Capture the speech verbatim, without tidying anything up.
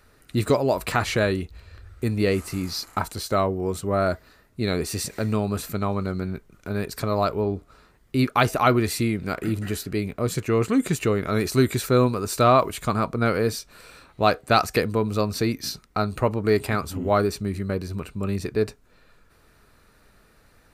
you've got a lot of cachet in the eighties after Star Wars, where you know it's this enormous phenomenon, and and it's kind of like, well, I th- I would assume that even just to being oh it's a George Lucas joint and it's Lucasfilm at the start, which you can't help but notice, like that's getting bums on seats and probably accounts for why this movie made as much money as it did.